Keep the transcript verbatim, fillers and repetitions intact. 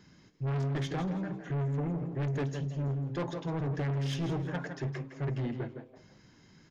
Nach bestandener Prüfung wird der Titel Doktor der Chiropraktik vergeben.